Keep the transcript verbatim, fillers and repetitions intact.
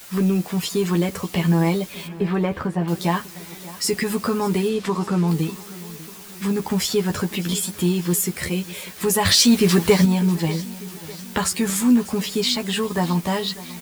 Vous nous confiez vos lettres au Père Noël et vos lettres aux avocats, ce que vous commandez et vous recommandez. Vous nous confiez votre publicité, vos secrets, vos archives et vos dernières nouvelles. Parce que vous nous confiez chaque jour davantage,